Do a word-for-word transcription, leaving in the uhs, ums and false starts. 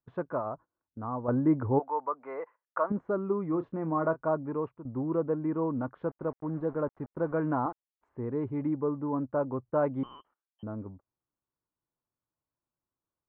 ದರ್ಶಕ, ನಾವಲ್ಲಿಗ್ ಹೋಗೋ ಬಗ್ಗೆ ಕನ್ಸಲ್ಲೂ ಯೋಚ್ನೆ ಮಾಡಕ್ಕಾಗ್ದಿರೋಷ್ಟು ದೂರದಲ್ಲಿರೋ ನಕ್ಷತ್ರ ಪುಂಜಗಳ ಚಿತ್ರಗಳ್ನ ಸೆರೆ ಹಿಡಿಬಲ್ದು ಅಂತ ಗೊತ್ತಾಗಿ ನಂಗ್